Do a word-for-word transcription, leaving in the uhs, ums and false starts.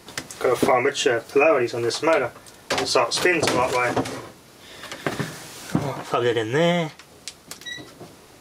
Got to find which uh, polarities on this motor so it spins the right way. I'll plug it in there.